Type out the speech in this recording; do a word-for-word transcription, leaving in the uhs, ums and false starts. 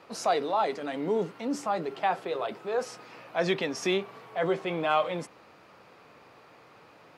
outside light and I move inside the cafe like this, as you can see, everything now inside